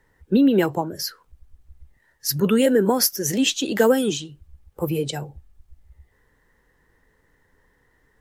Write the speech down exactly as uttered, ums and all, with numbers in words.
Mimi miał pomysł. Zbudujemy most z liści i gałęzi, powiedział.